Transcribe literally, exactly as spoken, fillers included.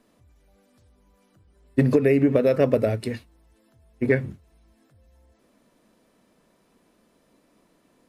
जिनको नहीं भी पता था बता के, ठीक है।